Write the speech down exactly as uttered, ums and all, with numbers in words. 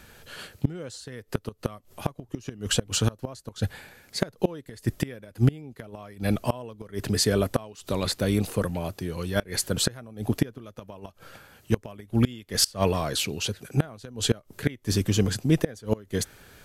Myös se, että tota, hakukysymykseen, kun sä saat vastauksen, sä et oikeasti tiedä, että minkälainen algoritmi siellä taustalla sitä informaatiota on järjestänyt. Sehän on niin kuin tietyllä tavalla jopa niin kuin liikesalaisuus. Että nämä on semmoisia kriittisiä kysymyksiä, että miten se oikeasti